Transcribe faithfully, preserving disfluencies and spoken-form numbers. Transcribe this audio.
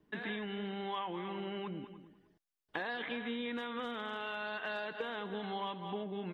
وعيون آخذين ما آتاهم ربهم